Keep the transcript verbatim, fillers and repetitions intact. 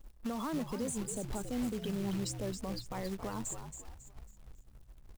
No harm if it isn't, said Puffin, beginning on his third most fiery glass.